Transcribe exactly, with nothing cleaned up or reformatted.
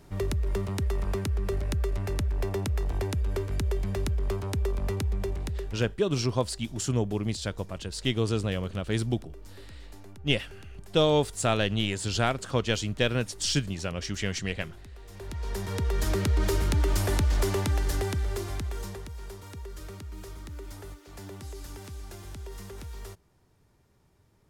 Że Piotr Żuchowski usunął burmistrza Kopaczewskiego ze znajomych na Facebooku. Nie, to wcale nie jest żart, chociaż internet trzy dni zanosił się śmiechem.